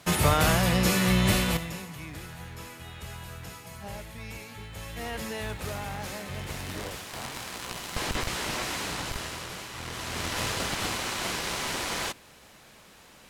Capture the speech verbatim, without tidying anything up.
find you happy and they're bright.